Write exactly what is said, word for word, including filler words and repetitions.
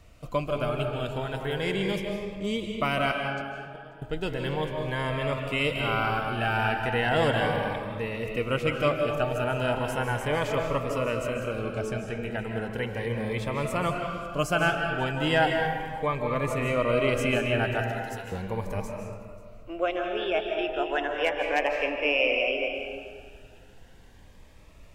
con protagonismo de jóvenes rionegrinos. Y para respecto tenemos nada menos que a la creadora de este proyecto. Estamos hablando de Rosana Ceballos, profesora del Centro de Educación Técnica número treinta y uno de Villa Manzano. Rosana, buen día. Juan Cocarese, Diego Rodríguez y Daniela Castro. Juan, ¿cómo estás? Buenos días, chicos. Buenos días a toda la gente de ahí de